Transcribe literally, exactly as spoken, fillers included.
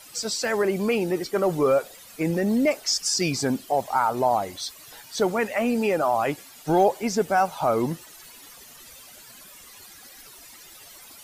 necessarily mean that it's going to work in the next season of our lives. So when Amy and I brought Isabel home,